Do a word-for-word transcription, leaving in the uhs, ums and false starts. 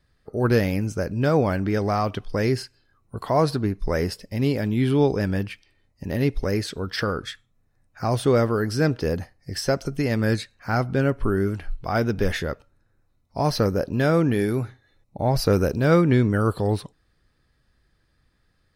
ordains that no one be allowed to place or cause to be placed any unusual image in any place or church, howsoever exempted, except that the image have been approved by the bishop. Also that no new, also that no new miracles